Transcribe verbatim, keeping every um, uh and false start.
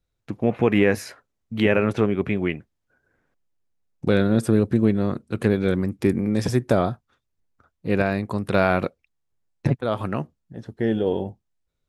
¿Tú cómo podrías guiar a nuestro amigo pingüino? Bueno, nuestro amigo pingüino lo que realmente necesitaba era encontrar trabajo, ¿no? Eso que lo